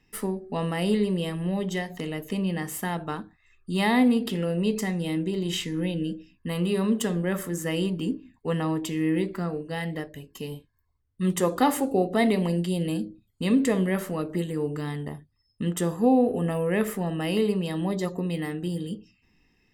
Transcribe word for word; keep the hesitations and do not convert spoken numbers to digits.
wa maili mia moja thelathini na saba, yaani kilomita mia mbili ishirini, na ndiyo mto mrefu zaidi unaotiririka Uganda pekee. Mto Kafu kwa upande mwingine ni mto mrefu wa pili Uganda. Mto huu una urefu wa maili mia moja kumi na mbili